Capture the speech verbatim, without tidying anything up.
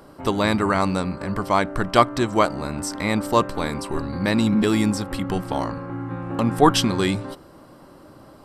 the land around them and provide productive wetlands and floodplains where many millions of people farm. Unfortunately,